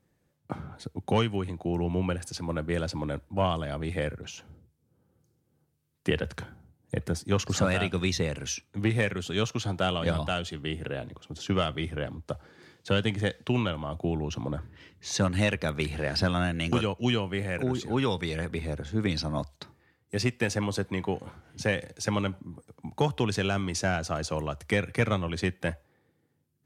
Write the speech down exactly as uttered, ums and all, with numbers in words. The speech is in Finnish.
koivuihin kuuluu mun mielestä semmoinen vielä semmoinen vaalea viherrys. Tiedätkö? Että joskus se on eri kuin viserrys. Viherrys. Joskushan täällä on Joo. ihan täysin vihreä, niin kuin syvää vihreä, mutta se on jotenkin se tunnelmaan kuuluu semmoinen. Se on herkän vihreä, sellainen niin kuin ujo, ujo viherrys. U, ujo viherrys, hyvin sanottu. Ja sitten semmoiset niin kuin se semmoinen kohtuullisen lämmin sää saisi olla, että ker, kerran oli sitten